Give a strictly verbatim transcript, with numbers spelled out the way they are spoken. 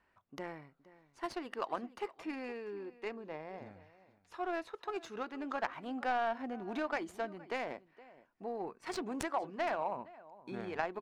네. 사실 이게 언택트 때문에 네. 서로의 소통이 줄어드는 것 아닌가 하는 우려가 있었는데 뭐 사실 문제가 없네요. 이 네. 라이브